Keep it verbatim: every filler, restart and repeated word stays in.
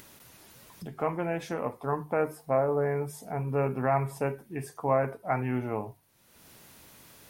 The combination of trumpets, violins and the drum set is quite unusual.